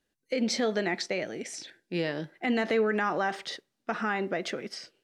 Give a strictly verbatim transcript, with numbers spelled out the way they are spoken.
until the next day at least. Yeah. And that they were not left behind by choice.